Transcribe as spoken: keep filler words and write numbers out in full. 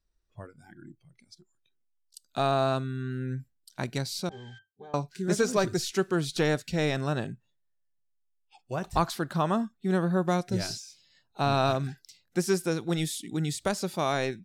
part of the Haggerty Podcast Network. Um, I guess so. Well, this is like the strippers J F K and Lenin. What? Oxford comma? You've never heard about this? Yes. Um, this is the when you when you specify